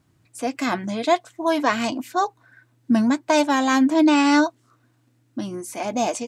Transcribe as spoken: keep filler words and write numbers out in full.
sẽ cảm thấy rất vui và hạnh phúc. Mình bắt tay vào làm thôi nào. Mình sẽ để chiếc